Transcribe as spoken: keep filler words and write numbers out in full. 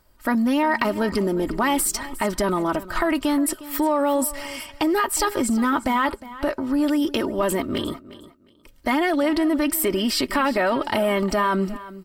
From there, I've lived in the Midwest, I've done a lot of cardigans, florals, and that stuff is not bad, but really it wasn't me. Then I lived in the big city, Chicago, and um,